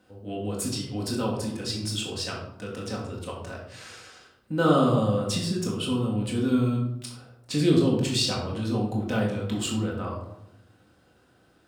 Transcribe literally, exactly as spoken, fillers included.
我我自己我知道我自己的心之所向的的这样子的状态。那其实怎么说呢？我觉得其实有时候我们去想，就是我们古代的读书人啊，